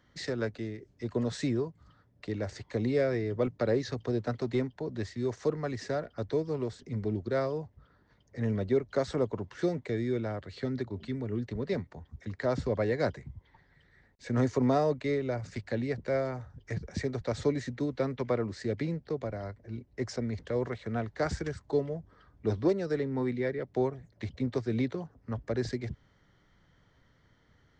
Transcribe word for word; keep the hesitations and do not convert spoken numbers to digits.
a la que he conocido que la Fiscalía de Valparaíso, después de tanto tiempo, decidió formalizar a todos los involucrados en el mayor caso de la corrupción que ha habido en la región de Coquimbo en el último tiempo, el caso Apayacate. Se nos ha informado que la Fiscalía está haciendo esta solicitud tanto para Lucía Pinto, para el ex administrador regional Cáceres, como los dueños de la inmobiliaria por distintos delitos. Nos parece que